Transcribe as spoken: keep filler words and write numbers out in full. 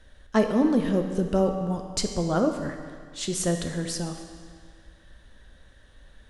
"I only hope the boat won't tipple over," she said to herself.